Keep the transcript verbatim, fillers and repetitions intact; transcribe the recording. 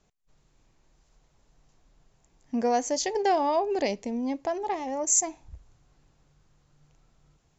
голосочек добрый ты мне понравился